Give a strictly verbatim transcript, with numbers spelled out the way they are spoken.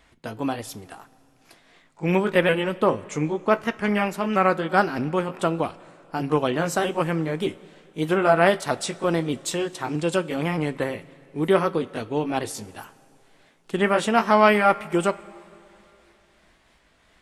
라고 말했습니다. 국무부 대변인은 또 중국과 태평양 섬나라들 간 안보협정과 안보 관련 사이버 협력이 이들 나라의 자치권에 미칠 잠재적 영향에 대해 우려하고 있다고 말했습니다. 기리바시는 하와이와 비교적